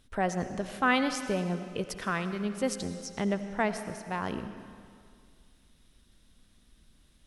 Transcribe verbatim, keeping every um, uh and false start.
present the finest thing of its kind in existence and of priceless value.